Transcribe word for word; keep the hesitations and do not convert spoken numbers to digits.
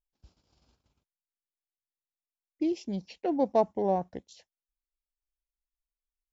песни чтобы поплакать.